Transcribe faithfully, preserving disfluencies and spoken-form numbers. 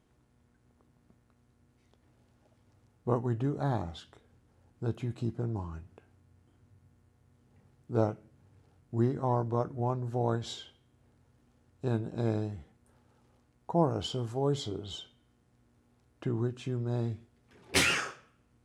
But we do ask that you keep in mind that we are but one voice in a chorus of voices to which you may